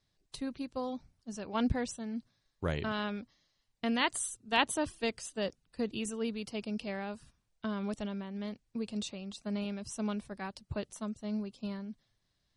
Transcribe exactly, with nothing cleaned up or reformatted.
two people? Is it one person? Right. Um, and that's that's a fix that could easily be taken care of um, with an amendment. We can change the name. If someone forgot to put something, we can.